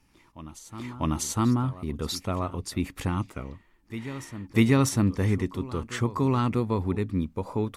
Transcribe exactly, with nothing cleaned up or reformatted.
Ona sama ji dostala od svých přátel. Viděl jsem tehdy tuto čokoládovo-hudební pochoutku